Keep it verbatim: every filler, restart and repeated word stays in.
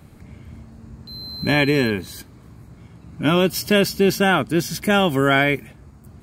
That is. Now let's test this out. This is Calvarite.